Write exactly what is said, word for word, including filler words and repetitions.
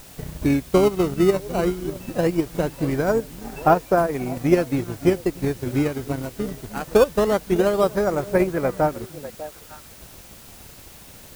y todos los días hay, hay esta actividad hasta el día diecisiete, que es el día de San Jacinto. Toda la actividad va a ser a las seis de la tarde.